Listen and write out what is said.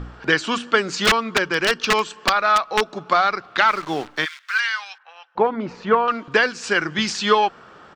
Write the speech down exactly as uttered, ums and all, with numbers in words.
de suspensión de derechos para ocupar cargo, empleo o comisión del servicio